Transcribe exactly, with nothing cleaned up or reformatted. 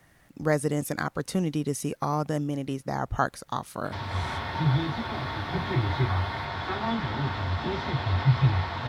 residents an opportunity to see all the amenities that our parks offer.